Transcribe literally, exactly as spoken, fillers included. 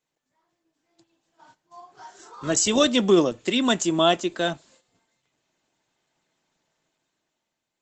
на сегодня было три математика